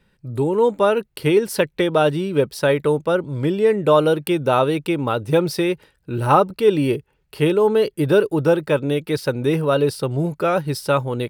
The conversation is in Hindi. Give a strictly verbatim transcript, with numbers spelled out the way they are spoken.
दोनों पर खेल सट्टेबाजी वेबसाइटों पर मिलियन डॉलर के दावे के माध्यम से लाभ के लिए खेलों में इधर उधर करने के संदेह वाले समूह का हिस्सा होने